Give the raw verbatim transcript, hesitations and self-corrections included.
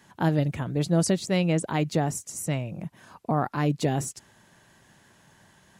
of income. There's no such thing as I just sing or I just